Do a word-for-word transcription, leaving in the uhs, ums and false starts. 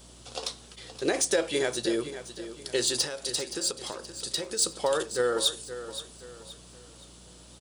The next step you have to do is just have to take this apart. To take this apart, there's